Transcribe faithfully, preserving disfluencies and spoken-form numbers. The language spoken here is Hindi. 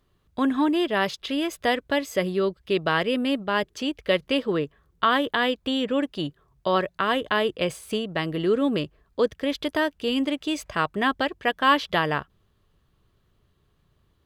उन्होंने राष्ट्रीय स्तर पर सहयोग के बारे में बातचीत करते हुए आई आई टी रुड़की और आई आई एस सी बेंगलुरु में उत्कृष्टता केंद्र की स्थापना पर प्रकाश डाला।